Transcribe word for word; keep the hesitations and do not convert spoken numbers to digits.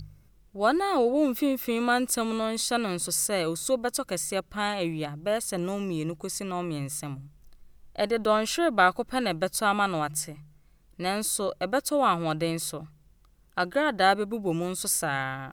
Wɔn a wɔwɔ mfimfini mantam no nhyɛ no nso sɛ osuo bɛtɔ kɛseɛ paa awia bɛyɛ sɛ nnɔn mmienu kɔsi nnɔn mmiɛnsa mu. Ɛde dɔnhwere baako pɛ na ɛbɛtɔ ama no ate, nanso ɛbɛtɔ wɔ ahoɔden so. Agradaa bɛbobɔ mu nso saa.